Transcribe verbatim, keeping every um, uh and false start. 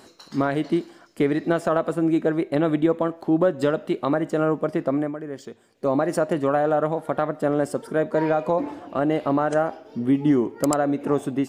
માહિતી કેવી રીતના શાળા પસંદગી કરવી એનો વિડીયો પણ ખૂબ જ ઝડપથી અમારી ચેનલ ઉપરથી તમને મળી રહેશે। તો અમારી સાથે જોડાયેલા રહો, ફટાફટ ચેનલને સબસ્ક્રાઈબ કરી રાખો અને અમારા વિડીયો તમારા મિત્રો સુધી